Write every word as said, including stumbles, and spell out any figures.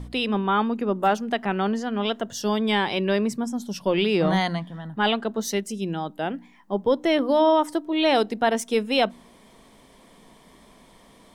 ότι η μαμά μου και ο μπαμπάς μου τα κανόνιζαν όλα τα ψώνια ενώ εμείς ήμασταν στο σχολείο. Ναι, ναι, και εμένα. Μάλλον κάπως έτσι γινόταν. Οπότε εγώ αυτό που λέω, ότι Παρασκευή